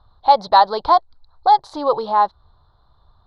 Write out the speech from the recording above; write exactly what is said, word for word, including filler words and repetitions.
Head's badly cut. Let's see what we have.